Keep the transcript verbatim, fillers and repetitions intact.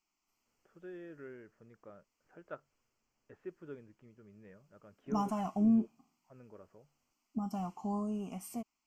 소재를 보니까 살짝 에스에프적인 느낌이 좀 있네요. 약간 기어도 맞아요. 엄, 하는 거라서. 맞아요. 거의 에스에프